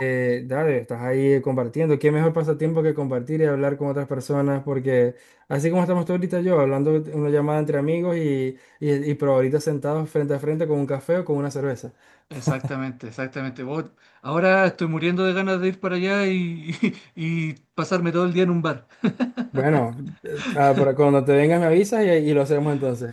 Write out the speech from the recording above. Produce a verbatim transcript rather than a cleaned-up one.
Eh, dale, estás ahí compartiendo. Qué mejor pasatiempo que compartir y hablar con otras personas, porque así como estamos tú ahorita yo, hablando una llamada entre amigos y, y, y pero ahorita sentados frente a frente con un café o con una cerveza. Exactamente, exactamente. Vos- ahora estoy muriendo de ganas de ir para allá y, y pasarme todo el día en un bar. Bueno, eh, ah, por- cuando te vengas me avisas y, y lo hacemos entonces.